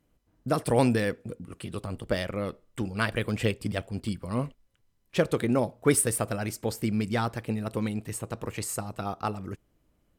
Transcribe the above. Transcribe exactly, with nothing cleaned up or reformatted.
D'altronde, lo chiedo tanto per, tu non hai preconcetti di alcun tipo, no? Certo che no, questa è stata la risposta immediata che nella tua mente è stata processata alla velocità.